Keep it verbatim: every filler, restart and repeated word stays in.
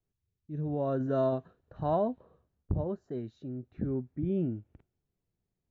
It was a tall, pulsation tube being.